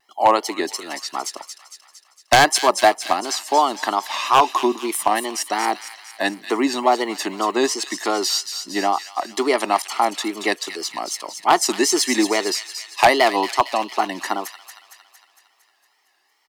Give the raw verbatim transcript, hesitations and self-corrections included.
in order to get to the next milestone. That's what that plan is for, and kind of how could we finance that. And the reason why they need to know this is because, you know, do we have enough time to even get to this milestone, right? So this is really where this high-level, top-down planning kind of